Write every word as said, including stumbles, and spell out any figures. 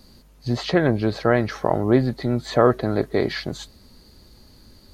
These challenges range from visiting certain locations